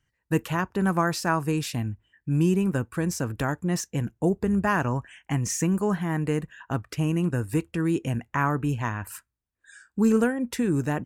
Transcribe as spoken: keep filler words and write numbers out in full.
the captain of our salvation, meeting the prince of darkness in open battle and single-handed obtaining the victory in our behalf. We learn, too, that